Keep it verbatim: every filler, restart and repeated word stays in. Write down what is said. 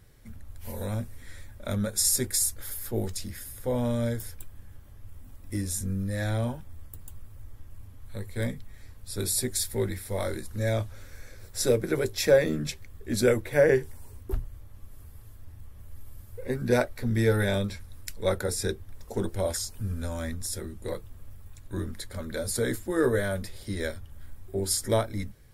All right, um, six forty-five is now. Okay, so six forty-five is now. So a bit of a change is okay, and that can be around, like I said, quarter past nine. So we've got room to come down. So if we're around here or slightly,